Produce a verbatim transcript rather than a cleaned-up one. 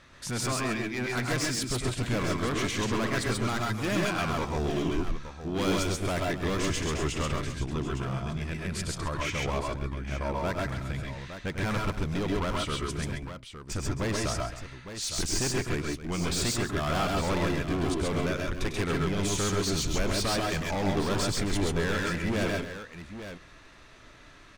So it's not, it, it, I guess it's supposed to keep out of the grocery store, but I guess what knocked them out of the hole was the fact that grocery stores were starting to deliver now, and then you had Instacart show up, and then you had all that kind of thing. That kind of put the meal prep service thing to the wayside. Specifically, when the secret got out, all you had to do was go to that particular meal service's website, and all of the recipes were there, and if you had